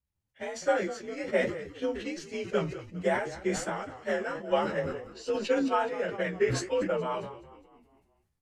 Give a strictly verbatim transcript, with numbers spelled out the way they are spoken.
ऐसा इसलिए है क्योंकि सीरम गैस के साथ फैला हुआ है, सूजन वाले अपेंडिक्स को दबाओ।